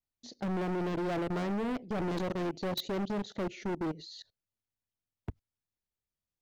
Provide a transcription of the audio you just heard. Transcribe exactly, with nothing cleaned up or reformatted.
amb la minoria alemanya i amb les organitzacions dels caixubis.